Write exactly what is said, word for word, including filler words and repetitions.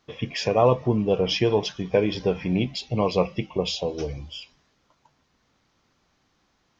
Fixarà la ponderació dels criteris definits en els articles següents.